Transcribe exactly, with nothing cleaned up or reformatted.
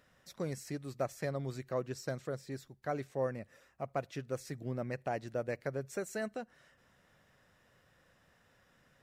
Conhecidos da cena musical de San Francisco, Califórnia, a partir da segunda metade da década de sessenta.